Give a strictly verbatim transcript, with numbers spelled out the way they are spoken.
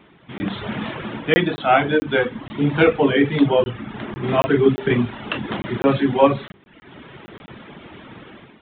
they decided that interpolating was not a good thing because it was